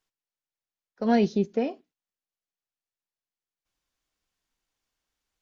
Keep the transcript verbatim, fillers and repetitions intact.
¿Cómo dijiste?